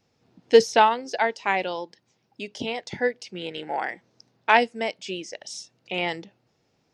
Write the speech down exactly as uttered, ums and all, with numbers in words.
The songs are titled "You Can't Hurt Me Anymore", "I've Met Jesus", and